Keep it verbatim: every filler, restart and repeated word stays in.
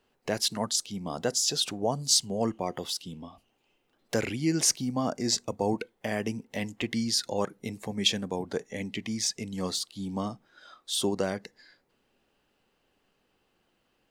That's not schema. That's just one small part of schema. The real schema is about adding entities or information about the entities in your schema so that